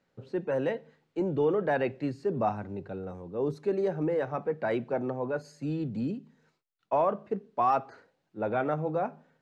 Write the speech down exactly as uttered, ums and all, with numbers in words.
सबसे पहले इन दोनों डायरेक्टरीज से बाहर निकलना होगा। उसके लिए हमें यहाँ पे टाइप करना होगा सी डी और फिर पाथ लगाना होगा